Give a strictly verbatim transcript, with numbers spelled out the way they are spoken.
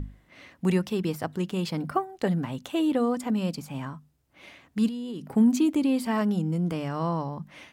무료 케이비에스 애플리케이션 콩 또는 마이케이로 참여해 주세요. 미리 공지드릴 사항이 있는데요.